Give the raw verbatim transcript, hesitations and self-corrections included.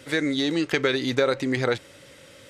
من قبل إدارة مهرج